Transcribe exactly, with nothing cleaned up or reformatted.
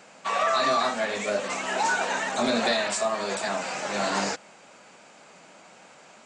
I know I'm ready, but I'm in the band, so I don't really count. You know what I mean?